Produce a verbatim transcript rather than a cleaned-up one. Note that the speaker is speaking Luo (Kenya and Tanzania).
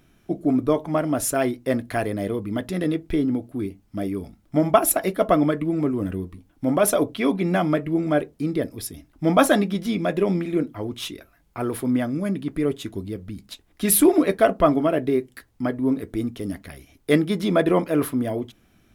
kuom dhok mar Masai en kare Nairobi, matiende ni piny mokwe mayom. Mombasa e kapango maduong' moluo Nairobi. Mombasa okiewo gi nam maduong' mar Indian Ocean. Mombasa nigi ji madirom milion auchiel, alufu mia ang'wen gi piero ochiko gi abich. Kisumu e kar pango mar adek maduong' e piny Kenya kae. En gi ji madirom elfu mia auchiel.